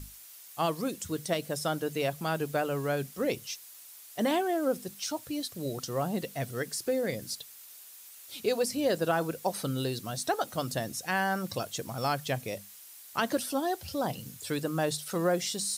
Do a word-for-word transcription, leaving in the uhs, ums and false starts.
Our route would take us under the Ahmadu Bello Road Bridge, an area of the choppiest water I had ever experienced. It was here that I would often lose my stomach contents and clutch at my life jacket. I could fly a plane through the most ferocious